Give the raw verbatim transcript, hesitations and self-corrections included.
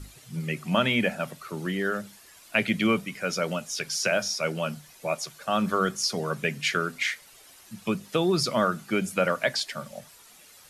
make money, to have a career. I could do it because I want success. I want lots of converts or a big church. But those are goods that are external.